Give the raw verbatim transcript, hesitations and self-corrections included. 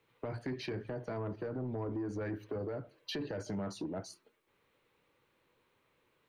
وقتی شرکت عملکرد مالی ضعیف دارد چه کسی مسئول است؟